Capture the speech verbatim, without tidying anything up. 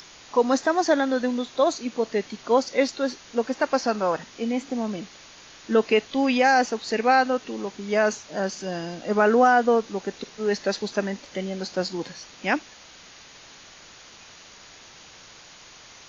Como estamos hablando de unos dos hipotéticos, esto es lo que está pasando ahora, en este momento. Lo que tú ya has observado, tú lo que ya has, has uh, evaluado, lo que tú, tú estás justamente teniendo estas dudas, ¿ya?